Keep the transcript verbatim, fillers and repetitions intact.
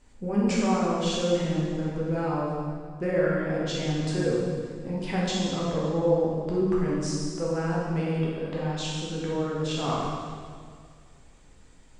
One trial showed him that the valve there had jammed too, and catching up a roll of blueprints, the lad made a dash for the door of the shop.